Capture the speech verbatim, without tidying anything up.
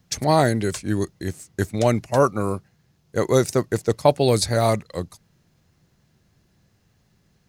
intertwined if you if if one partner if the if the couple has had a